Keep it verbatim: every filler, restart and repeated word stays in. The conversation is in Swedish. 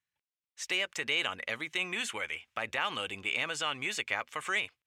Stay up to date on everything newsworthy by downloading the Amazon Music app for free